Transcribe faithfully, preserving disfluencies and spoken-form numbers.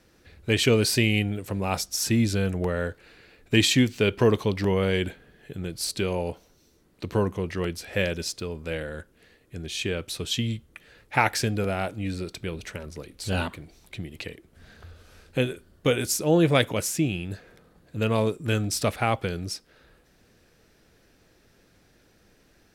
They show the scene from last season where they shoot the protocol droid and it's still, the protocol droid's head is still there in the ship. So she hacks into that and uses it to be able to translate so yeah. you can communicate. And but it's only like a scene, and then all then stuff happens.